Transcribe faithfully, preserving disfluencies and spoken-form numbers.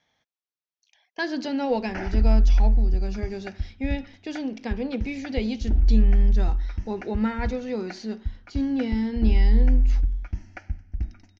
但是真的，我感觉这个炒股这个事儿，就是因为就是你感觉你必须得一直盯着。我我妈就是有一次，今年年初